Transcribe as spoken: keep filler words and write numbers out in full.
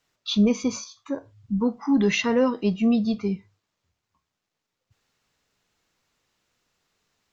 qui nécessite beaucoup de chaleur et d'humidité.